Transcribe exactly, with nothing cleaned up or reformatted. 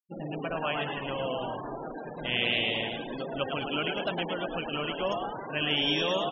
En Paraguay es lo, eh, lo, lo folclórico también, pero lo folclórico releído